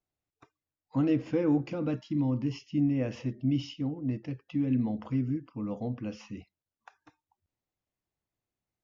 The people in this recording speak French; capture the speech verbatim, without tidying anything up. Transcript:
En effet, aucun bâtiment destiné à cette mission n'est actuellement prévu pour le remplacer.